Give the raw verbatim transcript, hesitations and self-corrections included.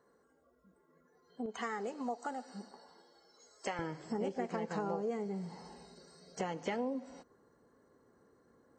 mình thà đấy một cái này chà này phải khăn khờ vậy chà chẳng